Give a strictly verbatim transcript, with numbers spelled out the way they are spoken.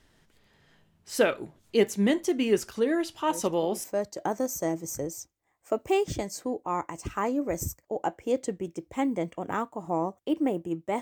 So, it's meant to be as clear as possible. Refer to other services. For patients who are at higher risk or appear to be dependent on alcohol, it may be best